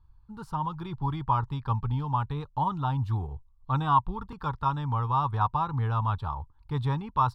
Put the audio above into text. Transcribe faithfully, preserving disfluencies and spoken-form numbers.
સામગ્રી પૂરી પાડતી કંપનીઓ માટે ઓનલાઈન જુઓ અને આપૂર્તિકર્તાને મળવા વ્યાપાર મેળામાં જાઓ કે જેની પાસે